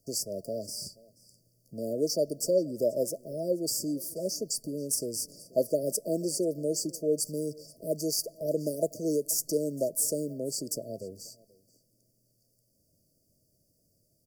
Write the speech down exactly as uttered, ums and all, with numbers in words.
just like us. Now, I wish I could tell you that as I receive fresh experiences of God's undeserved mercy towards me, I just automatically extend that same mercy to others.